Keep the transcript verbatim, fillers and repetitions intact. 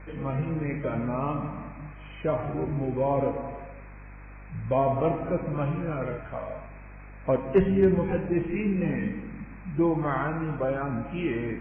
महीने का नाम शहर मुबारक बाबरकत महीना रखा और इसलिए मुहद्दिसीन ने दो मानी बयान किए।